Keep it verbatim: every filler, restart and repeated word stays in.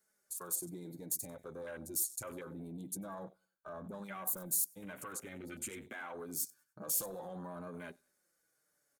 first two games against Tampa there, and just tells you everything you need to know. Uh, the only offense in that first game was a Jake Bowers uh, solo home run. Other than that,